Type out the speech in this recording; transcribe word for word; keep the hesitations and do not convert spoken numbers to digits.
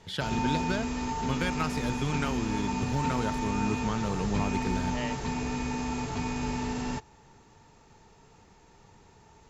الاشياء اللي باللعبه من غير ناس ياذونا ويذبحونا وياخذون اللوت مالنا والامور هذه كلها.